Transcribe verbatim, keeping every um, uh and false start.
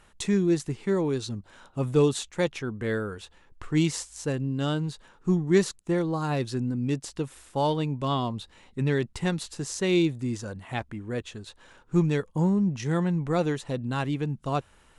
Two is the heroism of those stretcher-bearers, priests and nuns who risked their lives in the midst of falling bombs in their attempts to save these unhappy wretches, whom their own German brothers had not even thought